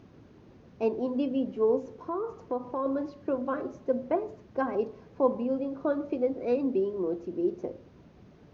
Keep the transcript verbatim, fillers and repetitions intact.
an individual's past performance provides the best guide for building confidence and being motivated